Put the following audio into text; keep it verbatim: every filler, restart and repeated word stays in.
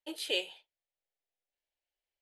Gente,